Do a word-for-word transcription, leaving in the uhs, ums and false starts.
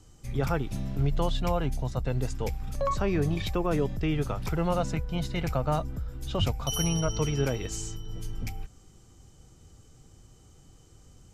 やはり見通しの悪い交差点ですと、左右に人が寄っているか車が接近しているかが少々確認が取りづらいです。